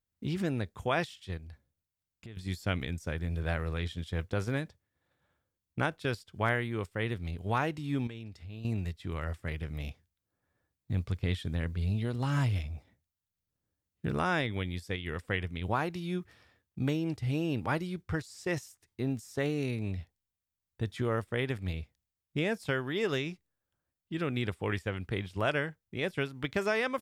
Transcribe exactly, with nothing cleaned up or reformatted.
even the question gives you some insight into that relationship, doesn't it? Not just, why are you afraid of me? Why do you maintain that you are afraid of me? The implication there being you're lying. You're lying when you say you're afraid of me. Why do you maintain? Why do you persist in saying that you are afraid of me? The answer, really, you don't need a forty-seven page letter. The answer is because I am afraid.